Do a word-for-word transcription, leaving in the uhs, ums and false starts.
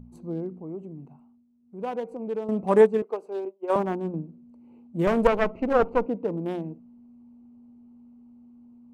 모습을 보여줍니다. 유다 백성들은 버려질 것을 예언하는 예언자가 필요 없었기 때문에